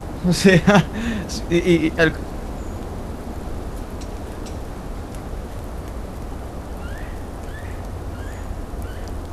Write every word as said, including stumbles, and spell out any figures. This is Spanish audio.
O sea, y, y el...